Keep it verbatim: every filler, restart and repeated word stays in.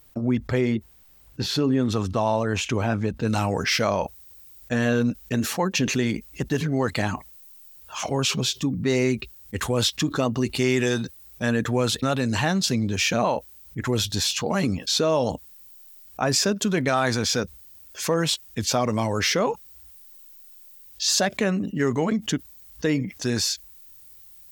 we paid zillions of dollars to have it in our show. And unfortunately, it didn't work out. The horse was too big, it was too complicated, and it was not enhancing the show. It was destroying it. So I said to the guys, I said, first, it's out of our show. Second, you're going to take this